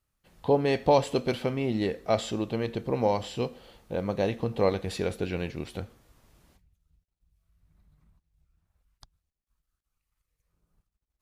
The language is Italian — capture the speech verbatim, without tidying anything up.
Come posto per famiglie assolutamente promosso, eh, magari controlla che sia la stagione giusta.